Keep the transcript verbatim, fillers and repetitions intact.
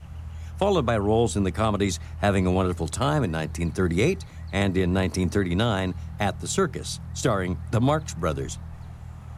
followed by roles in the comedies Having a Wonderful Time in nineteen thirty-eight and in nineteen thirty-nine At the Circus, starring the Marx Brothers.